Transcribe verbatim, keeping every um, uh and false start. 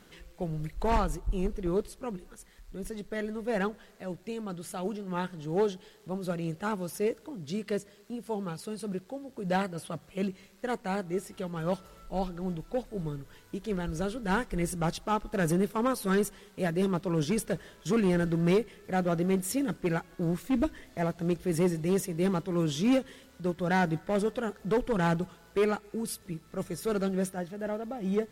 como micose, entre outros problemas. Doença de pele no verão é o tema do Saúde no Ar de hoje. Vamos orientar você com dicas e informações sobre como cuidar da sua pele, tratar desse que é o maior órgão do corpo humano. E quem vai nos ajudar, que nesse bate-papo, trazendo informações, é a dermatologista Juliana Dumé, graduada em Medicina pela U F B A. Ela também fez residência em Dermatologia, doutorado e pós-doutorado pela U S P, professora da Universidade Federal da Bahia